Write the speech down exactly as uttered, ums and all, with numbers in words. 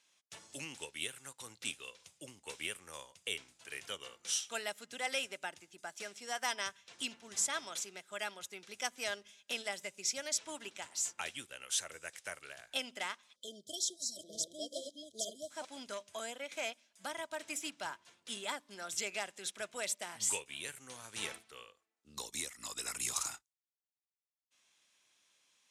Un gobierno contigo, un gobierno entre todos. Con la futura Ley de Participación Ciudadana, impulsamos y mejoramos tu implicación en las decisiones públicas. Ayúdanos a redactarla. Entra en larioja.org barra participa y haznos llegar tus propuestas. Gobierno abierto. Gobierno de La Rioja.